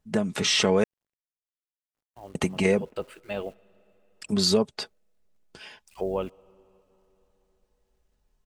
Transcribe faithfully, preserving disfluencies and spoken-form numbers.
جدا في الشوارع عمره ما تتجاب. هيحطك في دماغه. بالظبط. هو